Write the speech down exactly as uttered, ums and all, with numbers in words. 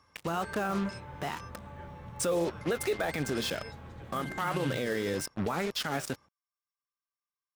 Welcome back. So let's get back into the show. On problem areas, Wyatt tries to